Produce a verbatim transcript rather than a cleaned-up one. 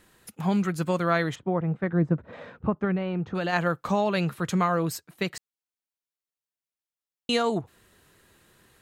Hundreds of other Irish sporting figures have put their name to a letter calling for tomorrow's fixture.